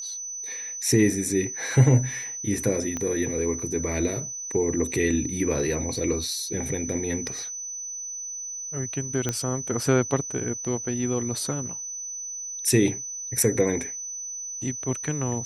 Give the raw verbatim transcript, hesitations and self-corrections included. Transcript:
Sí, sí, sí. Y estaba así todo lleno de huecos de bala, por lo que él iba, digamos, a los enfrentamientos. Uy, qué interesante. O sea, de parte de tu apellido Lozano. Sí, exactamente. ¿Y por qué no